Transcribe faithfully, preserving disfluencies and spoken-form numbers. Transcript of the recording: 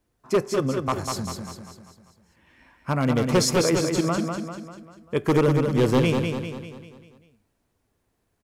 박제점을 받았습니다. 하나님의 테스트가 있었지만 그들은 여전히